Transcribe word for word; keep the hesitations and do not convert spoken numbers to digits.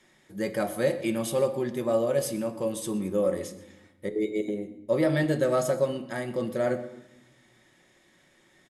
de café y no solo cultivadores, sino consumidores. Eh, eh, obviamente te vas a, con- a encontrar